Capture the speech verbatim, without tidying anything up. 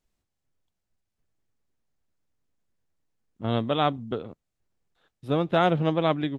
انا بلعب، زي ما انت عارف انا بلعب ليج